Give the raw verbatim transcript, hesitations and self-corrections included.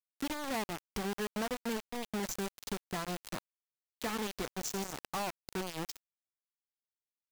Peter ran up, delivered Mother Nature's message to Johnny Chuck. Johnny didn't seem at all pleased.